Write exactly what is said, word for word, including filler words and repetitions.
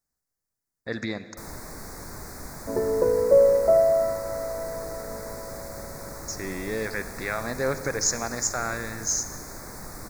El viento. Sí, efectivamente, uy, pero este man está es